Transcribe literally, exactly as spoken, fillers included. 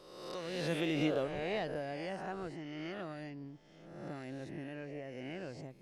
Se felicita, ¿no? Eh, todavía estamos en enero, en, no, en los primeros días de enero, o sea que...